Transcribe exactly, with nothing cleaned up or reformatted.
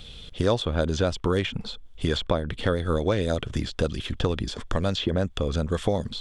He also had his aspirations. He aspired to carry her away out of these deadly futilities of pronunciamentos and reforms.